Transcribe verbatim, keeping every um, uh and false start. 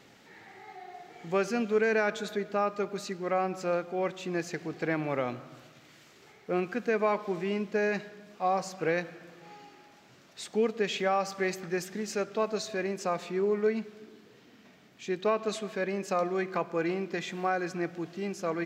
Văzând durerea acestui tată, cu siguranță că oricine se cutremură. În câteva cuvinte aspre, scurte și aspre, este descrisă toată suferința Fiului și toată suferința Lui ca Părinte și mai ales neputința Lui